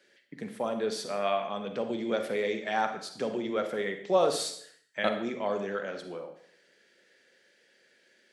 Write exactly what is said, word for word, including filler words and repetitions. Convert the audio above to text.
You can find us uh, on the W F A A app. It's W F A A Plus, and we are there as well.